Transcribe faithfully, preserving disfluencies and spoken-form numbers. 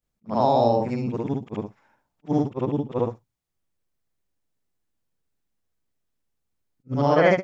No, tiembro tutto, tutto, tutto. Un'oretta